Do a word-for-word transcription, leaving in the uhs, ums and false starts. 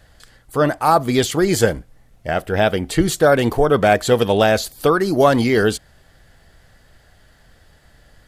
For an obvious reason. After having two starting quarterbacks over the last thirty-one years,